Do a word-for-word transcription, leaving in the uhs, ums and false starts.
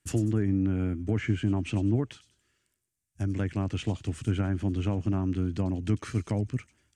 gevonden in uh, bosjes in Amsterdam-Noord. En bleek later slachtoffer te zijn van de zogenaamde Donald Duck verkoper.